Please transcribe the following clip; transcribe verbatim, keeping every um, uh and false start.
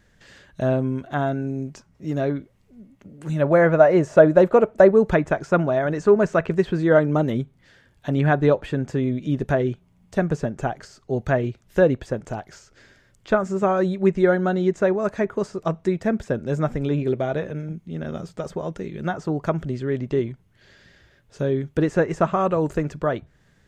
um, and you know, you know wherever that is. So they've got to, they will pay tax somewhere, and it's almost like if this was your own money, and you had the option to either pay ten percent tax or pay thirty percent tax. Chances are, with your own money, you'd say, "Well, okay, of course, I'll do ten percent. There's nothing legal about it, and you know that's that's what I'll do." And that's all companies really do. So, but it's a it's a hard old thing to break.